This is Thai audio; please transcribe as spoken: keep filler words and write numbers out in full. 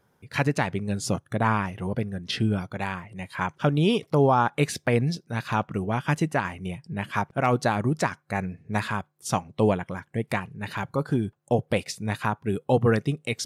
ค่าใช้จ่ายเป็นเงินสดก็ได้หรือว่าเป็นเงินเชื่อก็ได้นะครับคราวนี้ตัว expense นะครับหรือว่าค่าใช้จ่ายเนี่ยนะครับเราจะรู้จักกันนะครับสองตัวหลักๆด้วยกันนะครับก็คือ โอ พี อี เอ็กซ์ นะครับหรือ operating expense